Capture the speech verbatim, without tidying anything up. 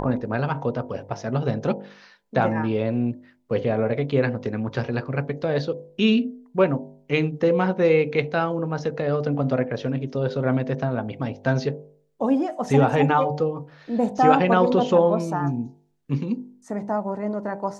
con el tema de las mascotas, puedes pasearlos dentro. Ya. También puedes llegar a la hora que quieras, no tiene muchas reglas con respecto a eso. Y bueno, en temas de que está uno más cerca de otro en cuanto a recreaciones y todo eso, realmente están a la misma distancia. Oye, o Si sea, vas en ¿sabes qué? auto, Me si estaba vas en auto ocurriendo otra cosa. son... Ujú. Se me estaba ocurriendo otra cosa.